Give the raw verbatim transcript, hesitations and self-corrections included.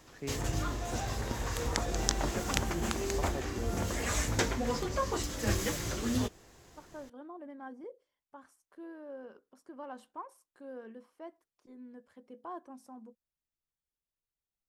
prévu. Mon ressenti, moi, je trouve ça bien. Je partage vraiment le même avis parce que, parce que voilà, je pense que le fait qu'il ne prêtait pas attention beaucoup